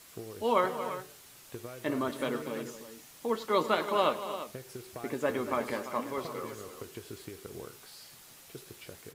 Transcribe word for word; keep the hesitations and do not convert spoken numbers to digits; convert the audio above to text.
Or, in a much better place, horse girls dot club, because I do a podcast called Horse Girls. Just to see if it works, just to check it.